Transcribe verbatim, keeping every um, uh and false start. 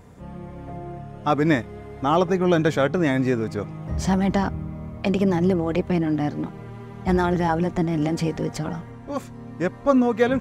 ആ പിന്നെ നാളത്തേക്കുള്ള എൻ്റെ ഷർട്ട് ഞാൻ ചെയ്തു വെച്ചോ? സമേട്ടാ, എനിക്ക് നല്ല ബോഡി പെയിൻ ഉണ്ടായിരുന്നു. ഞാൻ നാളെ രാവിലെ തന്നെ എല്ലാം ചെയ്തു വെച്ചോളാം. എപ്പം നോക്കിയാലും